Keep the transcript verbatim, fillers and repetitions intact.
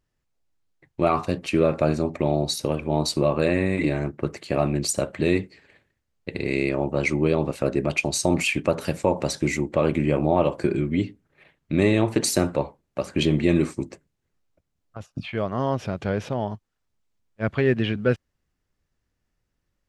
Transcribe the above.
Ouais, en fait, tu vois, par exemple, on se rejoint en soirée, il y a un pote qui ramène sa play et on va jouer, on va faire des matchs ensemble. Je suis pas très fort parce que je joue pas régulièrement, alors que eux, oui. Mais en fait, c'est sympa parce que j'aime bien le foot. Ah, c'est sûr, non, non, c'est intéressant, hein. Et après, il y a des jeux de base.